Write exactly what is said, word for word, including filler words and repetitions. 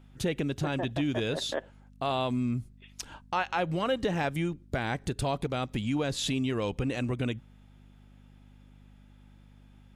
taking the time to do this. Um, I, I wanted to have you back to talk about the U S Senior Open, and we're going to